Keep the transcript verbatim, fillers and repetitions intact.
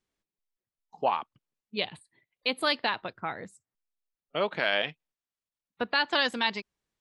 Quap. Yes. It's like that, but cars. Okay. But that's what I was imagining.